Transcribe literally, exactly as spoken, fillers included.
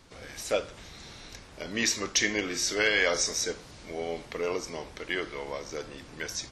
Sad, mi smo činili sve, ja sam se u ovom prelaznom periodu, ova zadnjih mjeseci